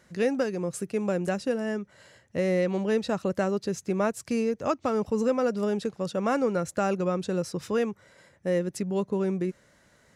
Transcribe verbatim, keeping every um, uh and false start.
גרינברג, הם מחזיקים בעמדה שלהם, הם אומרים שההחלטה הזאת של סטימצקי, עוד פעם, הם חוזרים על הדברים שכבר שמענו, נעשתה על גבם של הסופרים וציבור הקוראים בי.